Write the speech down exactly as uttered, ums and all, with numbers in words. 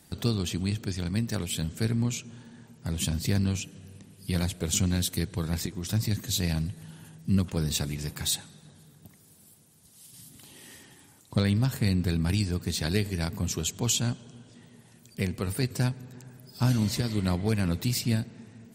A todos y muy especialmente a los enfermos, a los ancianos y a las personas que por las circunstancias que sean no pueden salir de casa. Con la imagen del marido que se alegra con su esposa, el profeta ha anunciado una buena noticia